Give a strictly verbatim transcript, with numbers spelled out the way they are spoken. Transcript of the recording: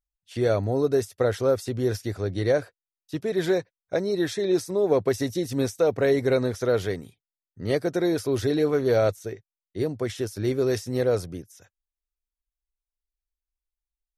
чья молодость прошла в сибирских лагерях, теперь же они решили снова посетить места проигранных сражений. Некоторые служили в авиации, им посчастливилось не разбиться.